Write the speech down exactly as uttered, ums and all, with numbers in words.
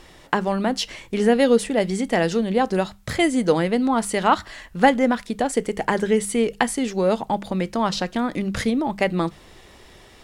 Avant le match, ils avaient reçu la visite à la jaunelière de leur président. Événement assez rare, Valdemar Kita s'était adressé à ses joueurs en promettant à chacun une prime en cas de maintien.